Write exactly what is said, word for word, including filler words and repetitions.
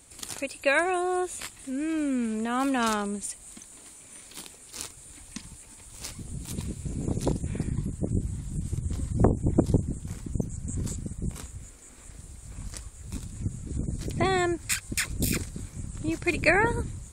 Pretty girls. Mmm, nom noms. Sam, you pretty girl?